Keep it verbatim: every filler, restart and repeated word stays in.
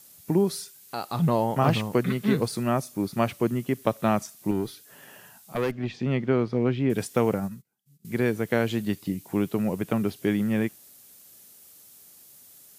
plus. A, ano, máš ano. podniky osmnáct plus, máš podniky patnáct plus, ale když si někdo založí restaurant, kde zakáže děti kvůli tomu, aby tam dospělí měli